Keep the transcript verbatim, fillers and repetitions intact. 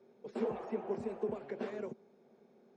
Opciones cien por ciento marquetero.